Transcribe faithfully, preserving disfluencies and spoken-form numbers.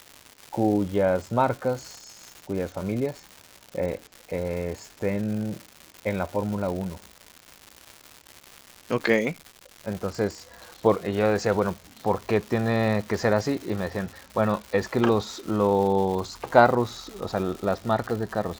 cuyas marcas, cuyas familias eh, eh, estén en la Fórmula uno. Ok. Entonces, por, yo decía, bueno, ¿por qué tiene que ser así? Y me decían, bueno, es que los, los carros, o sea, las marcas de carros